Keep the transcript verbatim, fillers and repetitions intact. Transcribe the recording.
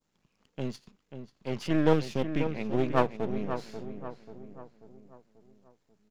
and and she loves shopping and going out for meals.